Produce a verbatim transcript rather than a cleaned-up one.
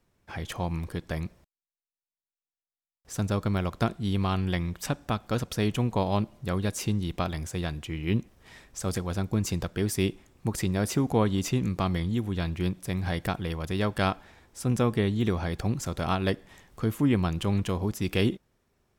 係錯誤決定。新州今日錄得二萬零七百九十四宗個案，有一千二百零四人住院。首席衛生官錢特表示，目前有超過二千五百名醫護人員正係隔離或者休假。新州嘅醫療系統受到壓力，佢呼籲民眾做好自己，